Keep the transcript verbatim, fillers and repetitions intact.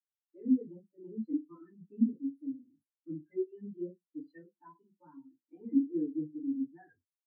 There is a destination for unbeatable savings, from premium gifts to show-stopping flowers and irresistible desserts.